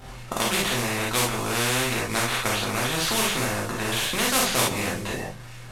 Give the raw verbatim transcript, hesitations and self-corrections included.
Obliczenia jego były jednak w każdym razie słuszne, gdyż nie został ujęty.